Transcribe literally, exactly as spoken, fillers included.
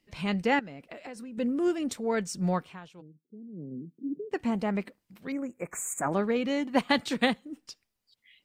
pandemic, as we've been moving towards more casual, do you think the pandemic really accelerated that trend?